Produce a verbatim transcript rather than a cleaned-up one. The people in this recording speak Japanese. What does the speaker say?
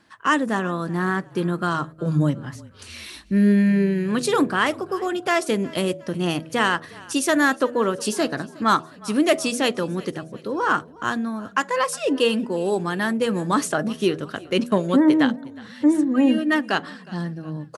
あるだろうなっていうのが思います。うーん、もちろん外国語に対して、えーっとね、じゃあ小さなところ、小さいかな、まあ自分では小さいと思ってたことは、あの、新しい言語を学んでもマスターできると勝手に思ってた。うん、うん、そういうなんか、あの、